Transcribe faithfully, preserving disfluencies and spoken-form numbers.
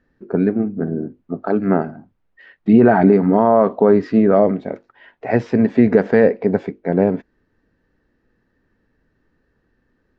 يكلمهم المكالمة تقيلة عليهم، اه كويسين، اه مش عارف. تحس ان في جفاء كده في الكلام.